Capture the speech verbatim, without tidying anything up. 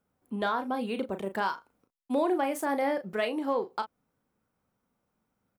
Norma ஈடுபட்டிருக்கா. மூணு வயசான brain how